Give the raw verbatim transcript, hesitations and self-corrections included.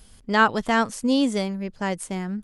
"Not without sneezing," replied Sam.